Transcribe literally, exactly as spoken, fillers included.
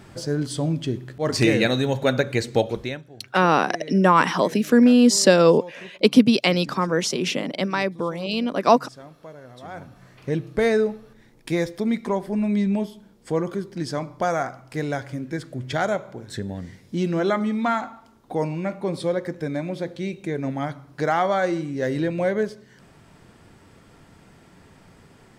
Hacer el sound check. Sí, ya nos dimos cuenta que es poco tiempo. Uh, not healthy for me, so it could be any conversation. In my brain, like I'll... El pedo que estos micrófonos mismos fueron los que se utilizaron para que la gente escuchara, pues. Simón. Y no es la misma con una consola que tenemos aquí que nomás graba y ahí le mueves.